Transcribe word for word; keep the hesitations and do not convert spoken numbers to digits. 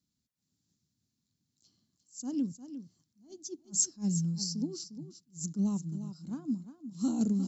салют найди пасхальную службу из главного храма в Аарон.